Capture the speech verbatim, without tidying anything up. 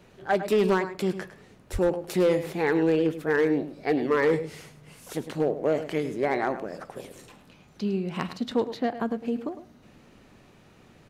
I do like to talk to family, friends, and my support workers that I work with. Do you have to talk to other people?